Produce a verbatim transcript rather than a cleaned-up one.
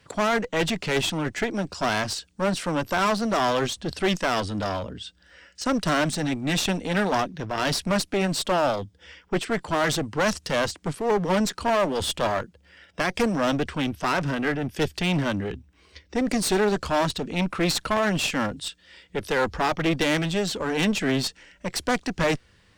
Required educational or treatment class runs from one thousand dollars to three thousand dollars. Sometimes an ignition interlock device must be installed, which requires a breath test before one's car will start. That can run between five hundred dollars and fifteen hundred dollars. Then consider the cost of increased car insurance. If there are property damages or injuries, expect to pay